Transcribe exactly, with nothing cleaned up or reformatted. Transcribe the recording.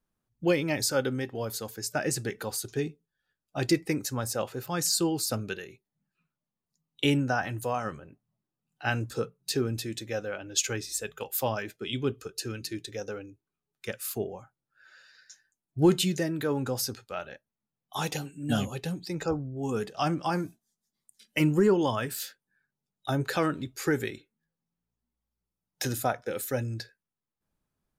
waiting outside a midwife's office, that is a bit gossipy. I did think to myself, if I saw somebody in that environment and put two and two together, and as Tracy said, got five, but you would put two and two together and get four, would you then go and gossip about it? I don't know. No. I don't think I would. I'm, I'm in real life, I'm currently privy to the fact that a friend